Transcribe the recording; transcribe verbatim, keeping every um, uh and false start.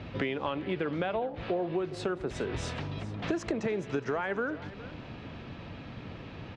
being on either metal or wood surfaces. This contains the driver,